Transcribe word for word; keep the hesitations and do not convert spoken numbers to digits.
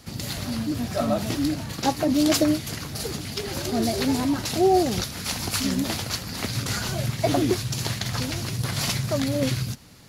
Apa dia tuh? Bolehin mamaku. Kamu